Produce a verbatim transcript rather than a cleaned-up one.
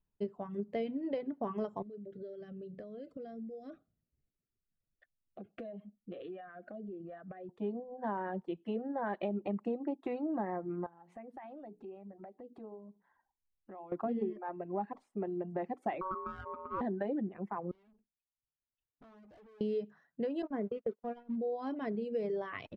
Thì khoảng đến đến khoảng là khoảng mười một giờ là mình tới Kuala Lumpur á. Ok, vậy à, có gì à, bay chuyến à, chị kiếm à, em em kiếm cái chuyến mà mà sáng sáng là chị em mình bay tới trưa, rồi có gì Ừ. mà mình qua khách mình mình về khách sạn hành lý mình nhận phòng. Ờ, tại vì nếu như mà đi từ Kuala Lumpur á, mà đi về lại